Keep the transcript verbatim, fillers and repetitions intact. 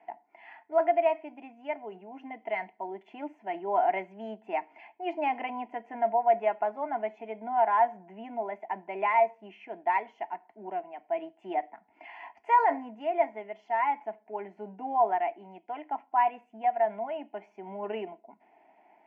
Благодаря Федрезерву южный тренд получил свое развитие. Нижняя граница ценового диапазона в очередной раз сдвинулась, отдаляясь еще дальше от уровня паритета. В целом неделя завершается в пользу доллара, и не только в паре с евро, но и по всему рынку.